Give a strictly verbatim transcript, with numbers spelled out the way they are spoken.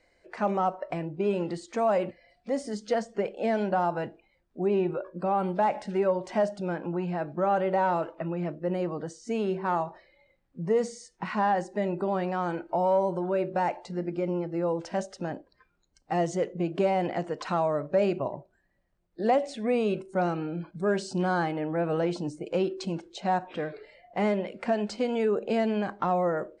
come up and being destroyed. This is just the end of it. We've gone back to the Old Testament and we have brought it out, and we have been able to see how this has been going on all the way back to the beginning of the Old Testament, as it began at the Tower of Babel. Let's read from verse nine in Revelations, the eighteenth chapter, and continue in our